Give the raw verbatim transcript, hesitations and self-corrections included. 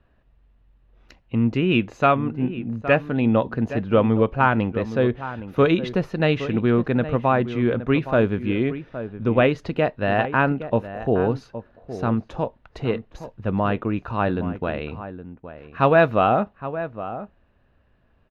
Indeed, some Indeed, definitely some not considered definitely when we were planning this. So planning for each so destination, for each we were going to provide we you a brief overview, brief overview, the ways to get there, and, get of, there course, and of course, some top tips some top the My Greek Island way. Island way. However, however,